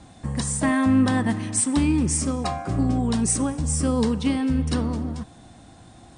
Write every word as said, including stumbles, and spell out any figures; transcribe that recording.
A samba that swings so cool and sways so gentle.